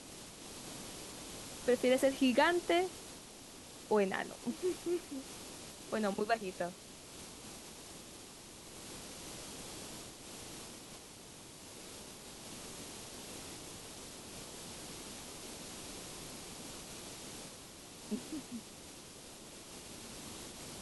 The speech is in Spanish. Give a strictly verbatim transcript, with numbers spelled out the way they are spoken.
¿Prefieres ser gigante o enano? Bueno, muy bajito.